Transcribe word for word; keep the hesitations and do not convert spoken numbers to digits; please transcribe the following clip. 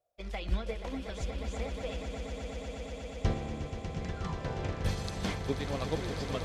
Continua la competición.